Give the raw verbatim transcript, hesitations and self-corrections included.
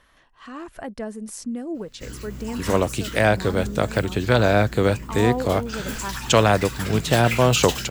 Ki valaki elkövette akár, úgyhogy vele elkövették a családok múltjában, sok